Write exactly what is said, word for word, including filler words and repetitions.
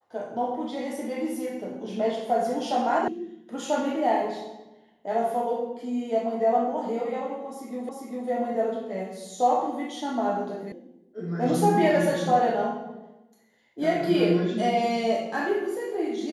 Ca não podia receber visita, os médicos faziam chamada para os familiares. Ela falou que a mãe dela morreu e ela não conseguiu conseguiu ver a mãe dela de perto, só por videochamada, tu acredita? Eu não sabia dessa Imagino. história não. E Cara, eu aqui, imagino que eh, amigo, você acredita